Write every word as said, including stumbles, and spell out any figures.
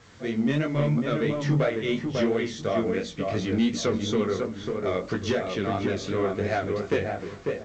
a minimum of a two by eight joist on this because you need some sort of uh, projection on this in order to have it fit.